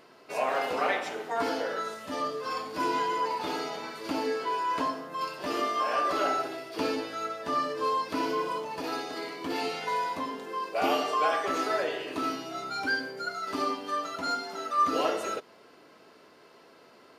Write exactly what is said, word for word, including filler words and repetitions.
Bottom right, your partner. And left. Bounce back and trade. Once